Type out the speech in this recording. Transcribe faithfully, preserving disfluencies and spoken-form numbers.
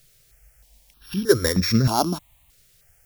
Viele Menschen haben